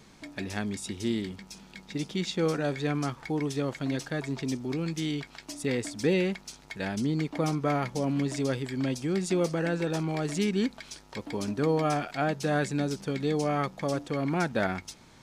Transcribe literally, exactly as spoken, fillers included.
Alhamisi hii. Shirikisho la vyama huru vya wafanyakazi nchini Burundi C S B laamini kwamba uamuzi wa hivi majuzi wa baraza la mawaziri kwa kuondoa ada zinazotolewa kwa watoa mada